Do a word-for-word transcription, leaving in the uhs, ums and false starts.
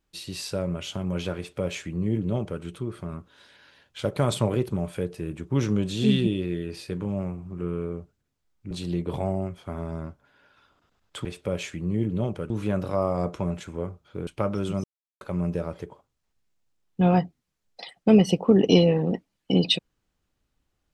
si ça, machin, moi, j'y arrive pas, je suis nul. Non, pas du tout. Enfin, chacun a son rythme, en fait. Et du coup, je me dis, Mhm. et c'est bon, le, le dit les grands, enfin, tout n'arrive pas, je suis nul. Non, pas tout viendra à point, tu vois. Euh, J'ai pas besoin d'être comme un dératé, quoi. Ah ouais. Non, mais c'est cool. Et, euh, et tu